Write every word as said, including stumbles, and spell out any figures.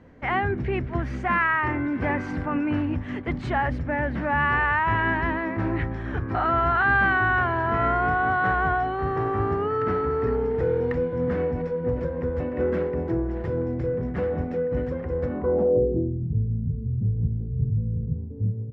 And people sang just for me, the church bells rang. Oh,